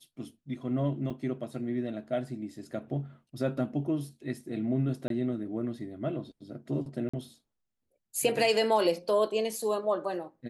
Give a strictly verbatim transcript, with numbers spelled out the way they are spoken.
pues dijo, no, no quiero pasar mi vida en la cárcel y se escapó. O sea, tampoco es- es- el mundo está lleno de buenos y de malos. O sea, todos tenemos, Siempre hay bemoles, todo tiene su bemol. Bueno,